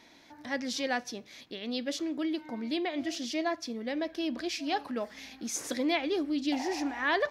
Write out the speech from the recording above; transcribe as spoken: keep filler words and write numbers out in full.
هذا الجيلاتين. يعني باش نقول لكم اللي ما عندوش الجيلاتين ولا ما كيبغيش ياكلو يستغنى عليه ويدير جوج معالق